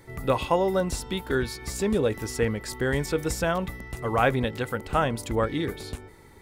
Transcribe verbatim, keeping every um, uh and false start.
The HoloLens speakers simulate the same experience of the sound, arriving at different times to our ears.